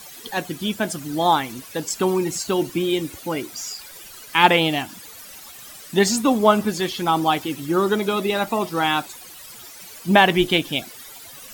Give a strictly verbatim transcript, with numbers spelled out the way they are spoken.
at the defensive line that's going to still be in place at A and M. This is the one position I'm like, if you're going to go to the N F L draft, Madubuike can't.